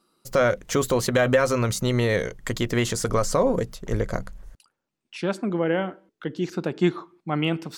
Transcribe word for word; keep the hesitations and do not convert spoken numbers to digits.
Просто чувствовал себя обязанным с ними какие-то вещи согласовывать или как? Честно говоря, каких-то таких моментов